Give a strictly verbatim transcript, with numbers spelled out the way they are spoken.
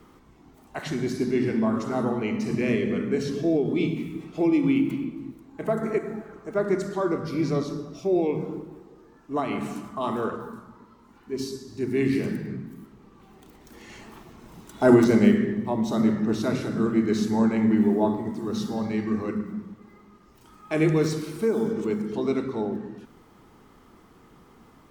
Actually, this division marks not only today, but this whole week, Holy Week. In fact, it, in fact, it's part of Jesus' whole life on earth, this division. I was in a Palm Sunday procession early this morning. We were walking through a small neighborhood, and it was filled with political